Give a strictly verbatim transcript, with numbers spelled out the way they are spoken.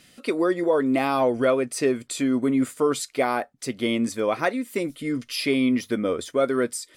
Look at where you are now relative to when you first got to Gainesville. How do you think you've changed the most? Whether it's